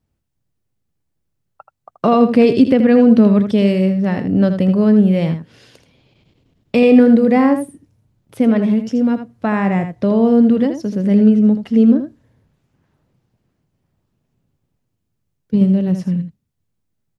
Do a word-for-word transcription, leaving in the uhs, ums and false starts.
Ok, y te pregunto porque, o sea, no tengo ni idea. ¿En Honduras se maneja el clima para todo Honduras? O sea, ¿es el mismo clima viendo la zona?